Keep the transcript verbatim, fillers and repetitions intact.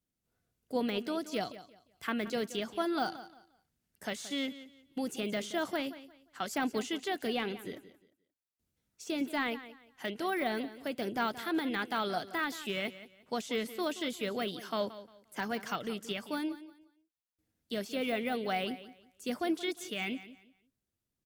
过没多久，他们就结婚了。可是目前的社会好像不是这个样子。现在很多人会等到他们拿到了大学或是硕士学位以后，才会考虑结婚。有些人认为，结婚之前